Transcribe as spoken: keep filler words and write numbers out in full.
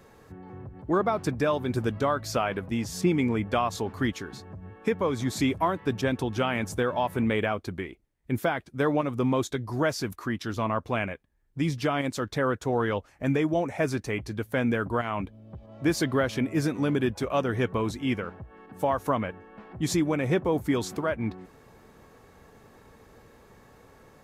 We're about to delve into the dark side of these seemingly docile creatures. Hippos, you see, aren't the gentle giants they're often made out to be. In fact, they're one of the most aggressive creatures on our planet. These giants are territorial, and they won't hesitate to defend their ground. This aggression isn't limited to other hippos either. Far from it. You see, when a hippo feels threatened,